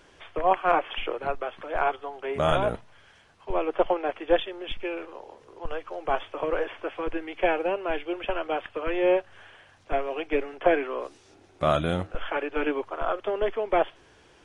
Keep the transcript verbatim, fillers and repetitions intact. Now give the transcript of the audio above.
بسته‌ها حذف شد از بسته‌های ارزان قیمت. بله. خب البته خب نتیجهش این میشه که اونایی که اون بسته‌ها رو استفاده می‌کردن مجبور میشن از بسته‌های در واقع گرونتری رو بله خریداری بکنن. البته اونایی که اون بسته